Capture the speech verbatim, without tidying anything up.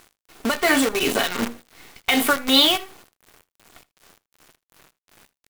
But there's a reason. And for me,